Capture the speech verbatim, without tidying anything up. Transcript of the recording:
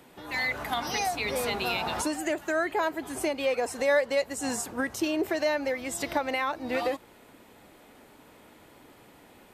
Third conference here in San Diego. So this is their third conference in San Diego. So they're, they're this is routine for them. They're used to coming out and doing their